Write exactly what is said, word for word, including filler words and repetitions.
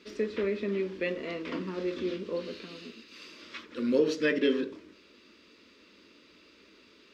situation you've been in, and how did you overcome it? The most negative